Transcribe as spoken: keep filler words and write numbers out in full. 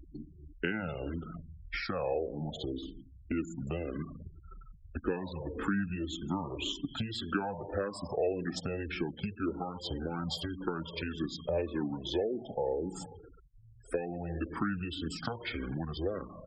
and shall, almost as if then, because of the previous verse, the peace of God that passeth all understanding shall keep your hearts and minds through Christ Jesus as a result of following the previous instruction. And what is that?